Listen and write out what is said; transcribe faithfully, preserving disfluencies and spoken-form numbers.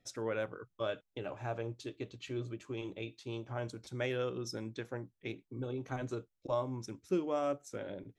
or whatever, but you know, having to get to choose between eighteen kinds of tomatoes and different eight million kinds of plums and pluots and